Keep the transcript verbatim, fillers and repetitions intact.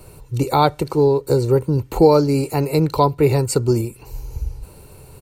The article is written poorly and incomprehensibly.